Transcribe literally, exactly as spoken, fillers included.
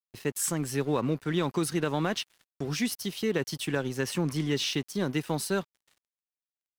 Défaite cinq zéro à Montpellier en causerie d'avant-match pour justifier la titularisation d'Ilyes Chetty, un défenseur